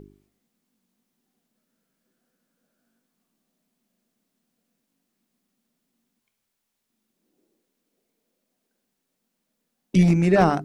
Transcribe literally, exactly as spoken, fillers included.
Y mirá,